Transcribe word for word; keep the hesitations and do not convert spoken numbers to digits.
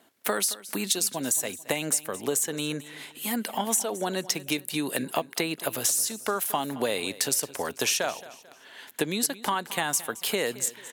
First, we just want to say thanks for listening and also wanted to give you an update of a super fun way to support the show. The Music Podcast for Kids